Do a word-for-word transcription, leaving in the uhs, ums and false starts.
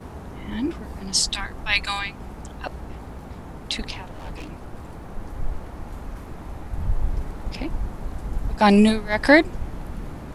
And we're going to start by going up to cataloging. Okay. Click on New Record.